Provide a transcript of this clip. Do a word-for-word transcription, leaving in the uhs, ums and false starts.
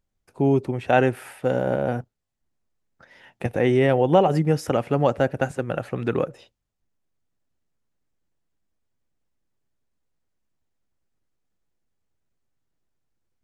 كوت ومش عارف آه، كانت ايام والله العظيم يا اسطى، الافلام وقتها كانت احسن من الافلام دلوقتي.